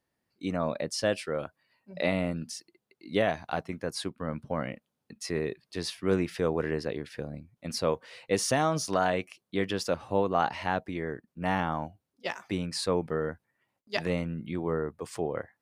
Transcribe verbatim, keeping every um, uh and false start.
you know, et cetera. Mm-hmm. And yeah, I think that's super important to just really feel what it is that you're feeling. And so it sounds like you're just a whole lot happier now, yeah, being sober, yeah, than you were before.